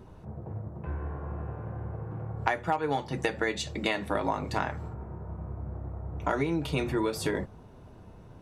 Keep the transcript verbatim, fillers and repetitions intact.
I probably won't take that bridge again for a long time. Irene came through Worcester